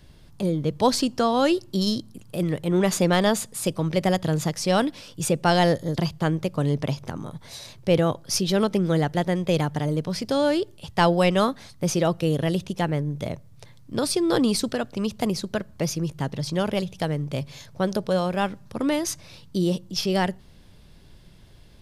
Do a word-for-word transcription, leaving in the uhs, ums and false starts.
el depósito hoy y en, en unas semanas se completa la transacción y se paga el restante con el préstamo. Pero si yo no tengo la plata entera para el depósito hoy, está bueno decir, ok, realísticamente, no siendo ni súper optimista ni súper pesimista, pero sino realísticamente, ¿cuánto puedo ahorrar por mes? Y, y llegar